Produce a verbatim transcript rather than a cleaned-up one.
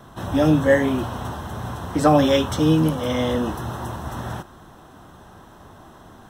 young, very, he's only eighteen, and